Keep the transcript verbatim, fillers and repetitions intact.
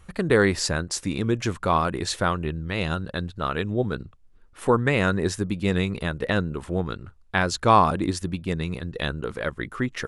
secondary sense, the image of God is found in man and not in woman. For man is the beginning and end of woman, as God is the beginning and end of every creature.